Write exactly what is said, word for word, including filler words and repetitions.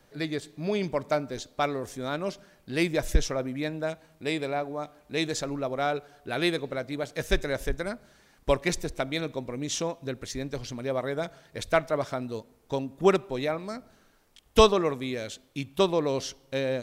leyes muy importantes para los ciudadanos, ley de acceso a la vivienda, ley del agua, ley de salud laboral, la ley de cooperativas, etcétera, etcétera, porque este es también el compromiso del presidente José María Barreda, estar trabajando con cuerpo y alma todos los días y todos los eh,